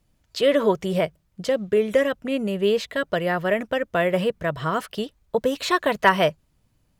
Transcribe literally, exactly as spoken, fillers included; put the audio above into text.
चिढ़ होती है जब बिल्डर अपने निवेश का पर्यावरण पर पड़ रहे प्रभाव की उपेक्षा करता है।